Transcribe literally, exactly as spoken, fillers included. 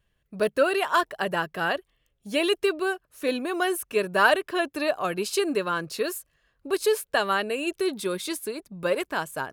بطور اکھ اداکار، ییٚلہ تہ بہٕ فلمہ منٛز کردارٕ خٲطرٕ آڈیشن دوان چھس، بہٕ چھس توانٲیی تہٕ جوشہٕ سۭتۍ بٔرتھ آسان۔